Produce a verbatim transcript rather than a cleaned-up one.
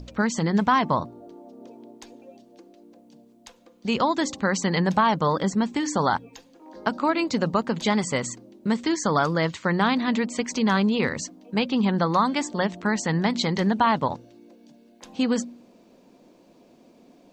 person in the Bible. The oldest person in the Bible is Methuselah. According to the book of Genesis, Methuselah lived for nine hundred sixty-nine years, making him the longest-lived person mentioned in the Bible. He was